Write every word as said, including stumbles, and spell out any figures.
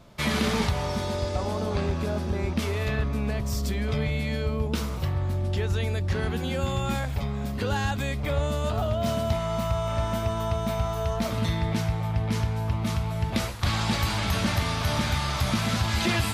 I wanna wake up naked next to you, kissing the curve in your clavicle.